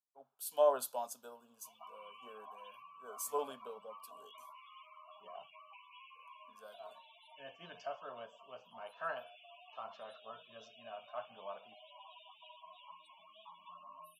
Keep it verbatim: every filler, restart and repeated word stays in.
small responsibilities and uh, here and there. Yeah, slowly build up to it. Yeah. Exactly. Uh, and it's even tougher with, with my current contract work because, you know, I'm talking to a lot of people.